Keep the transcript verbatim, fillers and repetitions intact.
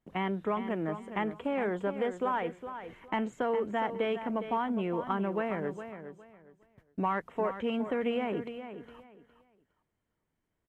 and drunkenness and cares of this life, and so that day come upon you unawares. Mark fourteen thirty-eight.